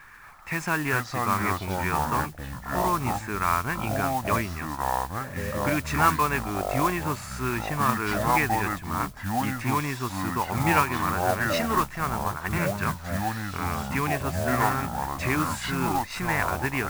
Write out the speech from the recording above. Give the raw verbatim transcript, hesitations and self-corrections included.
테살리아 지방의 공주였던 호로니스라는 인간 여인이요. 그리고 지난번에 그 디오니소스 신화를 소개해드렸지만 이 디오니소스도 엄밀하게 말하자면 신으로 태어난 건 아니었죠. 어, 디오니소스는 제우스 신의 아들이었기